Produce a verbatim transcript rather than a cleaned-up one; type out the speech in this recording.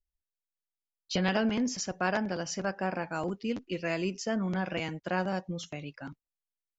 Generalment se separen de la seva càrrega útil i realitzen una reentrada atmosfèrica.